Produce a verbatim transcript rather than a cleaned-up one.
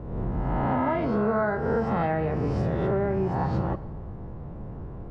Your area research. Where are you at?